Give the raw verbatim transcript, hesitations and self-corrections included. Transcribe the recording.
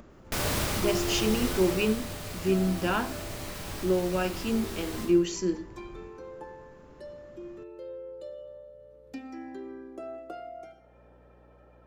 Dhershini Govin, Vrinda, Loh Wai Kiew, and Liu Si.